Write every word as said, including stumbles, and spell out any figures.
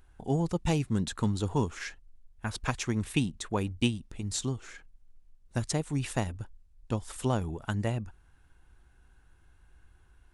O'er the pavement comes a hush, as pattering feet wade deep in slush, that every Feb doth flow and ebb.